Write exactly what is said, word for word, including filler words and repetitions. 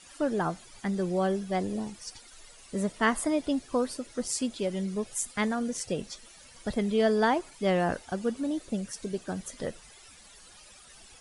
for love and the world well lost is a fascinating course of procedure in books and on the stage, but in real life there are a good many things to be considered.